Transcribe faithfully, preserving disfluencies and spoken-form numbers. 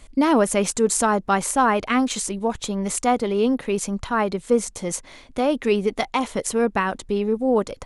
Now, as they stood side by side, anxiously watching the steadily increasing tide of visitors, they agreed that the efforts were about to be rewarded.